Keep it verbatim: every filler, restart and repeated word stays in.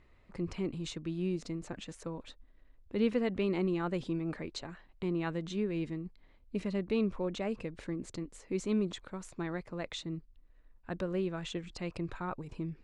content he should be used in such a sort. But if it had been any other human creature, any other Jew even, if it had been poor Jacob, for instance, whose image crossed my recollection, I believe I should have taken part with him.